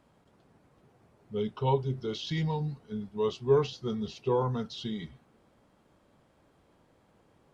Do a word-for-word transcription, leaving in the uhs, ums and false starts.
They called it decimum, and it was worse than a storm at sea.